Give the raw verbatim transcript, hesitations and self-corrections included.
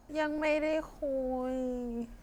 ยังไม่ได้คุย